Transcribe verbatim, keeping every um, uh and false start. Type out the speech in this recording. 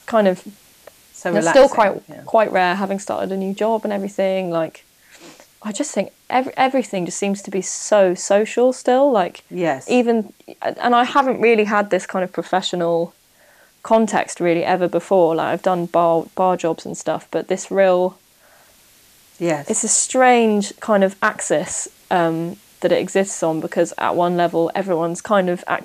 kind of so it's still quite yeah. quite rare, having started a new job and everything. Like, I just think every, everything just seems to be so social still. Like, yes, even, and I haven't really had this kind of professional context really ever before. Like, I've done bar bar jobs and stuff, but this real, yes, it's a strange kind of axis um, that it exists on, because at one level everyone's kind of